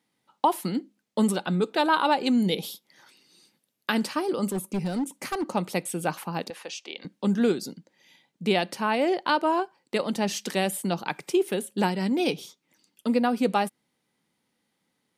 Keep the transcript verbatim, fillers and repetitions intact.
offen, unsere Amygdala aber eben nicht. Ein Teil unseres Gehirns kann komplexe Sachverhalte verstehen und lösen. Der Teil aber, der unter Stress noch aktiv ist, leider nicht. Und genau hier beißt